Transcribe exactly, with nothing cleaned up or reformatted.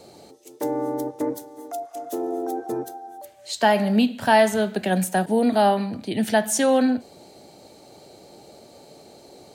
Steigende Mietpreise, begrenzter Wohnraum, die Inflation.